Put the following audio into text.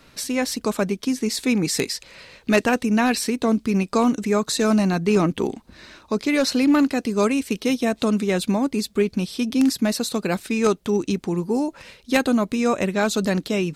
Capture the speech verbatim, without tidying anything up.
συκοφαντικής δυσφήμισης μετά την άρση των ποινικών διώξεων εναντίον του. Ο κύριος Λίμαν κατηγορήθηκε για τον βιασμό της Britney Higgins μέσα στο γραφείο του Υπουργού, για τον οποίο εργάζονταν και οι